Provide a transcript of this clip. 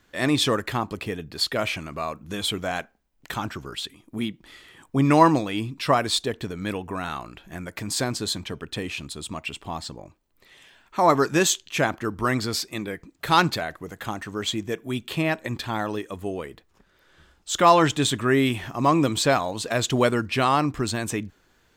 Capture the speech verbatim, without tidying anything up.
any sort of complicated discussion about this or that controversy. We we normally try to stick to the middle ground and the consensus interpretations as much as possible. However, this chapter brings us into contact with a controversy that we can't entirely avoid. Scholars disagree among themselves as to whether John presents a